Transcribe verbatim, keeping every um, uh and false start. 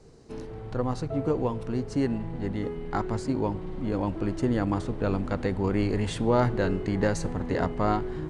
Termasuk juga uang pelicin. Jadi apa sih uang ya uang pelicin yang masuk dalam kategori riswah dan tidak, seperti apa